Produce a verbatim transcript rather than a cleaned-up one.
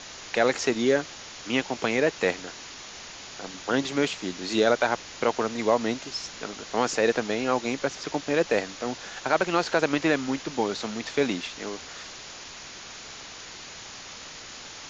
aquela que seria minha companheira eterna, a mãe dos meus filhos, e ela estava procurando igualmente, de forma séria também, alguém para ser seu companheiro eterno. Então, acaba que nosso casamento ele é muito bom, eu sou muito feliz. Eu